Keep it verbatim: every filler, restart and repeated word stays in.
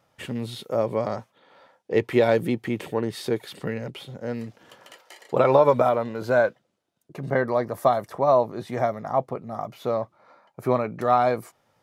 of uh, A P I V P twenty-six preamps, and what I love about them is that compared to like the five twelve is you have an output knob. So if you want to drive